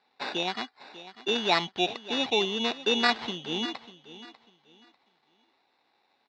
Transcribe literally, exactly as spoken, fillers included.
ayant pour héroïne Emma Fielding,